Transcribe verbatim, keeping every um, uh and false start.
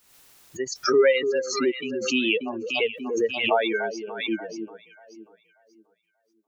This prays the sleeping gear on kept the fires hidden.